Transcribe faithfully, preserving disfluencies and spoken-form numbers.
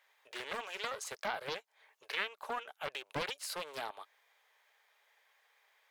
ᱫᱤᱱᱟᱹᱢ ᱦᱤᱞᱳᱜ ᱥᱮᱛᱟᱜ ᱨᱮ ᱰᱨᱮᱱ ᱠᱷᱚᱱ ᱟᱹᱰᱤ ᱵᱟᱹᱲᱤᱡ ᱥᱚᱧ ᱧᱟᱢᱟ।